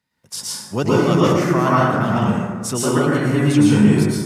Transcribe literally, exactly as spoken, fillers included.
Whether you love crime or comedy, celebrity interviews or news,